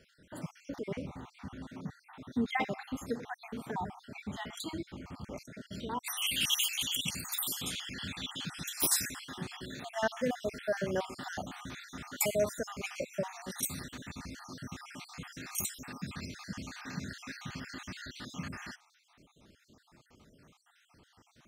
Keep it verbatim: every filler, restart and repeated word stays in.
Injections to plan for injection. And I'm going to look for a note. I also make it go.